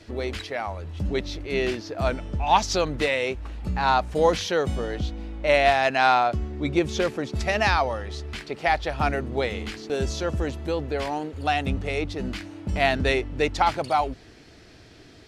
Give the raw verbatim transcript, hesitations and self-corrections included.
Wave Challenge, which is an awesome day uh, for surfers, and uh, we give surfers ten hours to catch one hundred waves. The surfers build their own landing page, and, and they, they talk about